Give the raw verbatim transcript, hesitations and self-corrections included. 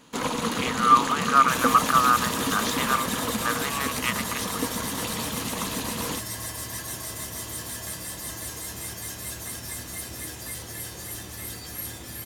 Hirurogeigarren hamarkadaren hasieran Berlinen eraiki zuen.